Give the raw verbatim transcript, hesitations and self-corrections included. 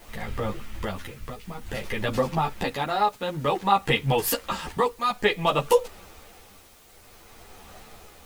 Got broke, broke it, broke my pick, and I broke my pick, got up and broke my pick, most broke my pick, motherfucker.